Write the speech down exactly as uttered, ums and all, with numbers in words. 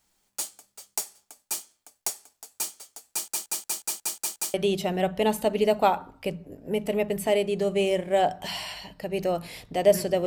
Di, cioè, mi ero appena stabilita qua, che mettermi a pensare di dover, capito, da adesso devo